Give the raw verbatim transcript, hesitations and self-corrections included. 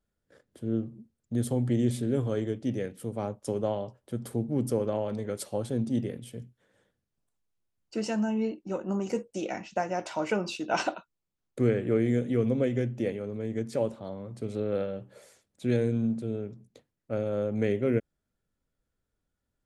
就是你从比利时任何一个地点出发，走到就徒步走到那个朝圣地点去。就相当于有那么一个点是大家朝圣去的。对，有一个有那么一个点，有那么一个教堂，就是这边就是呃每个人。